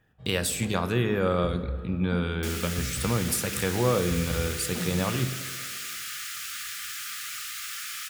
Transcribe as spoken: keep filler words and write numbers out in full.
Et a su garder euh, une, euh, bah, justement une sacrée voix et une euh, sacrée énergie.